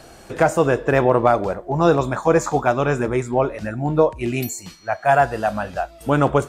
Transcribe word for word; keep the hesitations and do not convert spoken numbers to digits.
El caso de Trevor Bauer, uno de los mejores jugadores de béisbol en el mundo, y Lindsay, la cara de la maldad. Bueno, pues